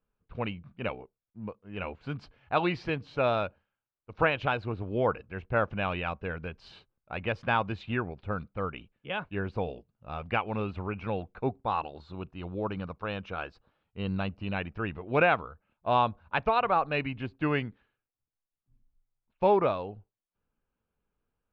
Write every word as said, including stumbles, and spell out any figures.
twenty, you know, you know, since at least since uh, the franchise was awarded. There's paraphernalia out there that's, I guess now this year will turn thirty yeah. years old. I've uh, got one of those original Coke bottles with the awarding of the franchise in nineteen ninety-three, but whatever. Um, I thought about maybe just doing photo